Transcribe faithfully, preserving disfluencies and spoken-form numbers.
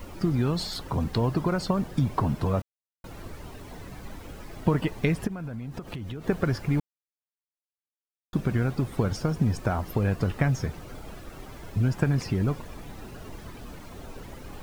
tu Dios con todo tu corazón y con toda tu mente. Porque este mandamiento que yo te prescribo no es superior a tus fuerzas ni está fuera de tu alcance. No está en el cielo